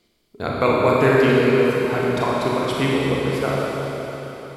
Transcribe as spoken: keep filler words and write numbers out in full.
about what they're dealing with and having talked to a bunch of people about this stuff.